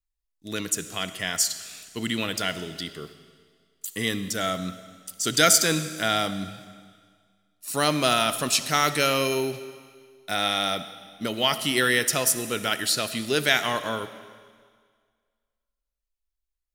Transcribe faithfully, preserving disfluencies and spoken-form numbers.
limited podcast, but we do want to dive a little deeper. And um, so Dustin, um, from uh, from Chicago, uh, Milwaukee area, tell us a little bit about yourself. You live at our, our